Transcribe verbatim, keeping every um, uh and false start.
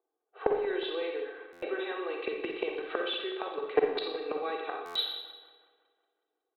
Four years later, Abraham Lincoln became the first Republican to win the White House.